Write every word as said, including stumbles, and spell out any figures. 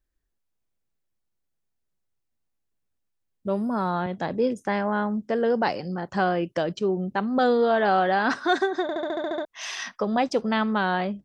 Đúng rồi, tại biết sao không? Cái lứa bạn mà thời cởi truồng tắm mưa rồi đó. Cũng mấy chục năm rồi.